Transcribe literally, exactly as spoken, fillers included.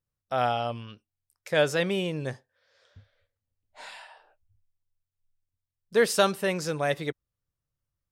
Um, because, I mean, there's some things in life you can